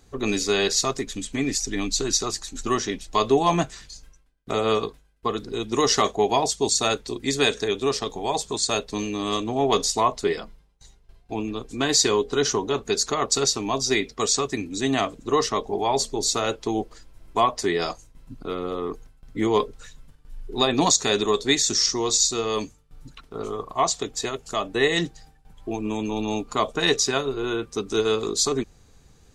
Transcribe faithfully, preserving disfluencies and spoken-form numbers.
organizē satiksmes ministrija un ceļu satiksmes drošības padome par drošāko valstspilsētu, izvērtējot drošāko valstspilsētu un novadus Latvijā. Un mēs jau trešo gadu pēc kārtas esam atzīti par satiksmes ziņā drošāko valstspilsētu Latvijā. Jo, lai noskaidrot visus šos aspektus, ja, kādēļ un, un, un, un kāpēc, ja, tad satiksmes